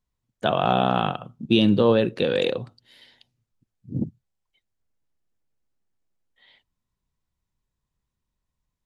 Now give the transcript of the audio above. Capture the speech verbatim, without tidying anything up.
Estaba viendo a ver qué veo.